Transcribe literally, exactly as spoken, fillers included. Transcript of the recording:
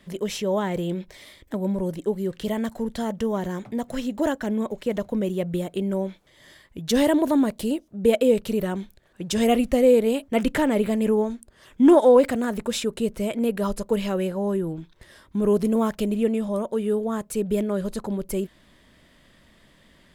Thi ucio wari naguo muruthi ugiukira na kuruta ndwara na kuhingura kanua ukienda kumeria mbia ino. Njohera muthamaki mbia iyo ikirira, njohera rita riri na ndikanariganirwo, no owe kana thiku ciukite ningahota kuriha wega uyu. Muruthi ni wakenirio ni uhoro uyu wa ati mbia no ihote kumuteithia